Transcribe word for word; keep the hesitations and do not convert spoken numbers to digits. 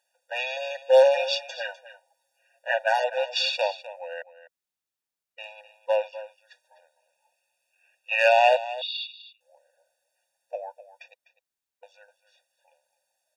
man was too, and out of somewhere he buzzed through. Yeah, I swear, four buzzards flew.